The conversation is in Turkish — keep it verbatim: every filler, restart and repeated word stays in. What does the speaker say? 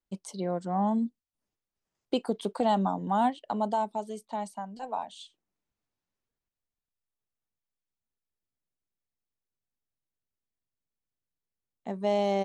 Getiriyorum. Bir kutu kremam var ama daha fazla istersen de var. Evet.